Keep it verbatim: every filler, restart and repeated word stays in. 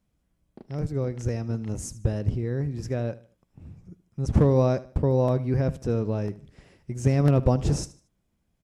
Now let's go examine this bed here. You just got in this prologue, prologue. You have to like examine a bunch of st